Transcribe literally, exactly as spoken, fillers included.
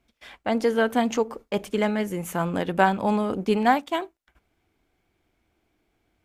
Bence zaten çok etkilemez insanları. Ben onu dinlerken